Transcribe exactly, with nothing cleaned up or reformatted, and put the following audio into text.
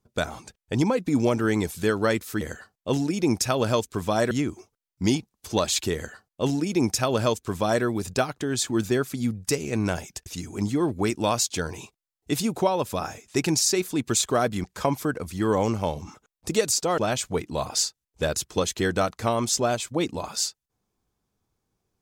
Bound. And you might be wondering if they're right for you. A leading telehealth provider, you. Meet PlushCare, a leading telehealth provider with doctors who are there for you day and night with you in your weight loss journey. If you qualify, they can safely prescribe you comfort of your own home. To get started, slash weight loss. That's plushcare.com slash weight loss.